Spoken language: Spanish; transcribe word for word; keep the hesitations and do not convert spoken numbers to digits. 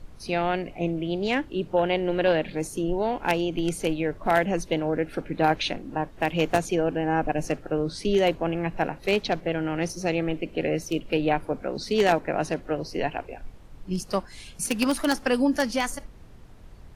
en línea y pone el número del recibo, ahí dice your card has been ordered for production, la tarjeta ha sido ordenada para ser producida y ponen hasta la fecha, pero no necesariamente quiere decir que ya fue producida o que va a ser producida rápidamente. Listo. Seguimos con las preguntas. Ya se